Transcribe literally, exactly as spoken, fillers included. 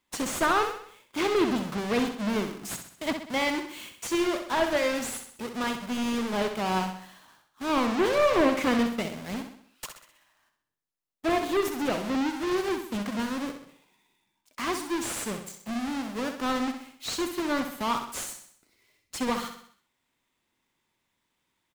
To some, that may be great news. And then to others, it might be like a, oh no, kind of thing, right? But here's the deal. When you really think about it, as we sit and we work on shifting our thoughts to a